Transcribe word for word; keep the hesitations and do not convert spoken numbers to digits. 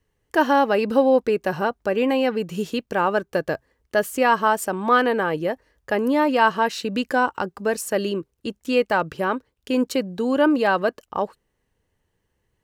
कः वैभवोपेतः परिणयविधिः प्रावर्तत, तस्याः सम्माननाय कन्यायाः शिबिका अक्बर् सलीम् इत्येताभ्यां किञ्चित् दूरं यावत् औ।